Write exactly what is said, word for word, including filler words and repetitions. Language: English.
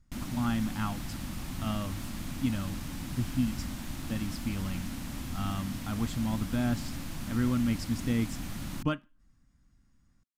climb out of, you know, the heat that he's feeling. Um, I wish him all the best. Everyone makes mistakes. But